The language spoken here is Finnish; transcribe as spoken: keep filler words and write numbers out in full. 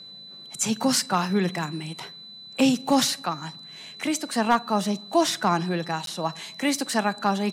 Että se ei koskaan hylkää meitä. Ei koskaan. Kristuksen rakkaus ei koskaan hylkää sua. Kristuksen rakkaus ei